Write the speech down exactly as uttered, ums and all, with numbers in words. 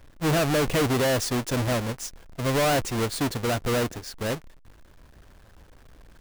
We have located air suits and helmets, a variety of suitable apparatus, Greg.